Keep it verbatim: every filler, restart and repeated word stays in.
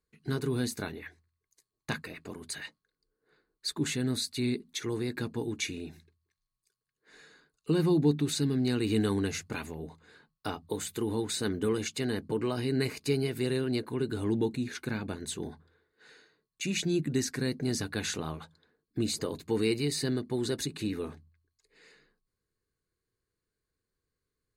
Na druhé straně také po ruce. Zkušenosti člověka poučí. Levou botu jsem měl jinou než pravou a ostruhou jsem do leštěné podlahy nechtěně vyril několik hlubokých škrábanců. Číšník diskrétně zakašlal. Místo odpovědi jsem pouze přikývl.